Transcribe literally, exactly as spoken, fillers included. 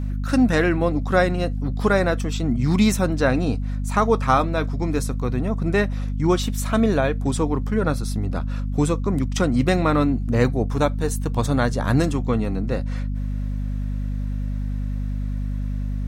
큰 배를 몬 우크라이나, 우크라이나 출신 유리 선장이 사고 다음 날 구금됐었거든요. 근데 유월 십삼일 날 보석으로 풀려났었습니다. 보석금 육천이백만 원 내고 부다페스트 벗어나지 않는 조건이었는데